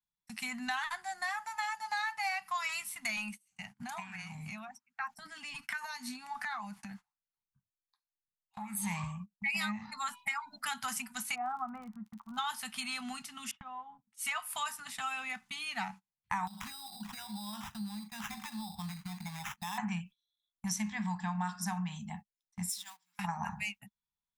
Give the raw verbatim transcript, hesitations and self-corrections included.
Que nada, nada, nada, nada é coincidência. Não é. Eu acho que tá tudo ali casadinho uma com a outra. Pois é. Tem algo que você, tem algum cantor assim que você ama mesmo? Tipo, nossa, eu queria muito ir no show. Se eu fosse no show, eu ia pirar. Ah, o que eu, o que eu gosto muito, eu sempre vou, quando eu vou pra minha cidade, eu sempre vou, que é o Marcos Almeida. Esse já ouviu falar. Almeida.